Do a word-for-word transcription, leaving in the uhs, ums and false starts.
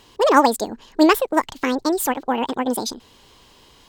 Women always do. We mustn't look to find any sort of order and organization.